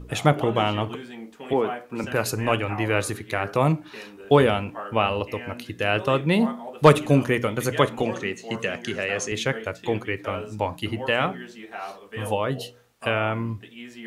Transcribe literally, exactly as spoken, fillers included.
és megpróbálnak, persze nagyon diverzifikáltan, olyan vállalatoknak hitelt adni, vagy konkrétan, ezek vagy konkrét hitelkihelyezések, tehát konkrétan banki hitel, vagy um,